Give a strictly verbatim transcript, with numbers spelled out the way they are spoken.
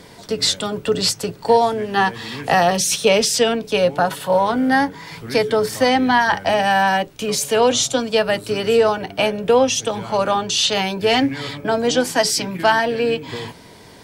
των τουριστικών ε, σχέσεων και επαφών και το θέμα ε, της θεώρησης των διαβατηρίων εντός των χωρών Σέγγεν νομίζω θα συμβάλλει